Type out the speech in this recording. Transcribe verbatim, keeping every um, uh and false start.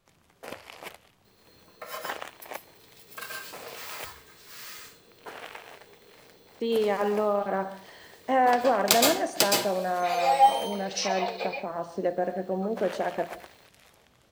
Sì, allora, eh, guarda, non è stata una, una scelta facile perché comunque c'è